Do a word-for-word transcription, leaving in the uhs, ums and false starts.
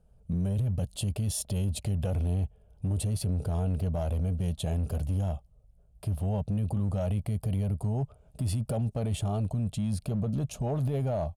میرے بچے کے اسٹیج کے ڈر نے مجھے اس امکان کے بارے میں بے چین کر دیا کہ وہ اپنی گلوکاری کے کیریئر کو کسی کم پریشان کن چیز کے بدلے چھوڑ دے گا۔